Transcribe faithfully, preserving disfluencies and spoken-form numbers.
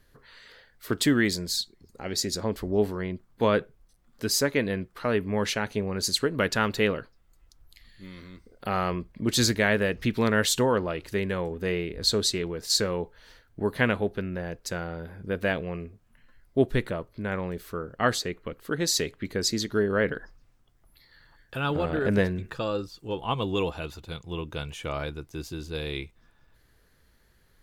for two reasons. Obviously, it's a home for Wolverine, but the second and probably more shocking one is it's written by Tom Taylor, mm-hmm. um, which is a guy that people in our store like, they know, they associate with. So we're kind of hoping that uh, that that one will pick up, not only for our sake, but for his sake, because he's a great writer. And I wonder uh, if and it's then, because, well, I'm a little hesitant, a little gun shy, that this is a